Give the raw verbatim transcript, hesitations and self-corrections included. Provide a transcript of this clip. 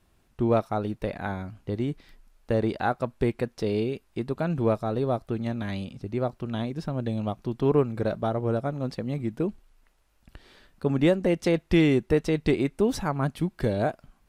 dua kali T A. Jadi dari A ke B ke C itu kan dua kali waktunya naik. Jadi waktu naik itu sama dengan waktu turun. Gerak parabola kan konsepnya gitu. Kemudian T C D. T C D itu sama juga.